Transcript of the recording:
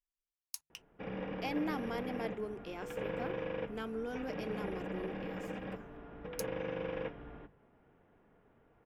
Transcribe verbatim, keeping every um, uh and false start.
En nam mane maduong' e Afrika? Nam Lolwe en nam maduong' e Afrika.